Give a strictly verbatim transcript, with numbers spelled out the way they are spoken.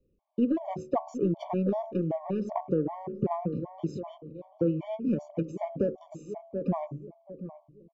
Even as stocks in China in the race of the world fly this week, the yuan has extended its support line.